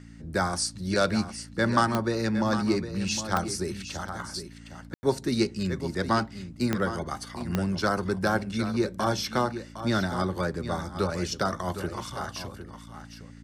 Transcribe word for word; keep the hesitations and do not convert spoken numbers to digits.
دستیابی به منابع مالی بیشتر ذیل کرده است. به گفته این دیدبان، این رقابت‌ها منجر به درگیری آشکار میان القاعده و داعش در آفریقا خواهد شد.